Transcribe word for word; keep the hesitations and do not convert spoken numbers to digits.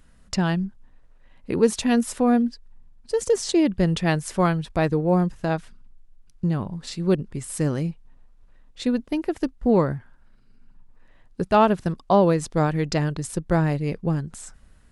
time, it was transformed just as she had been transformed by the warmth of... No, she wouldn't be silly. She would think of the poor. The thought of them always brought her down to sobriety at once.